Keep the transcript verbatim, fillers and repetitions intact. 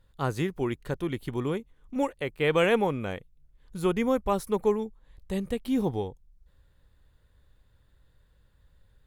আজিৰ পৰীক্ষাটো লিখিবলৈ মোৰ একেবাৰে মন নাই। যদি মই পাছ নকৰোঁ তেন্তে কি হ'ব?